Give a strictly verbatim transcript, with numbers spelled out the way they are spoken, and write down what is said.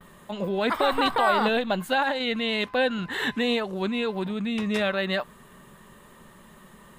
โอ้โหเปิ้ลนี่ต่อยเลยหมันไส้นี่เปิ้ลนี่โอ้โหนี่โอ้โหดูนี่นี่อะไรเนี่ย